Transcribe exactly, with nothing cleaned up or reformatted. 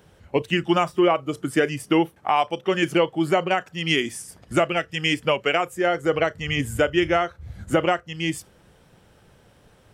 od kilkunastu lat do specjalistów, a pod koniec roku zabraknie miejsc. Zabraknie miejsc na operacjach, zabraknie miejsc w zabiegach, zabraknie miejsc